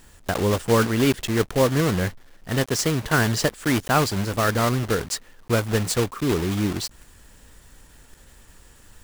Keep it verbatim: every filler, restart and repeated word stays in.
That will afford relief to your poor milliner, and at the same time set free thousands of our darling birds who have been so cruelly used.